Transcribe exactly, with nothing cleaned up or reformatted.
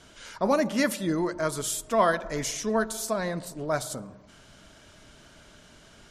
I want to give you, as a start, a short science lesson.